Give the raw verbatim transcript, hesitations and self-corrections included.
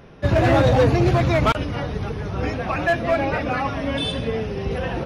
పండేసుకొని